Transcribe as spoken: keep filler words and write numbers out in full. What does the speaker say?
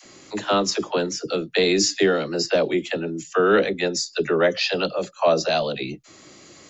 consequence of Bayes' theorem is that we can infer against the direction of causality.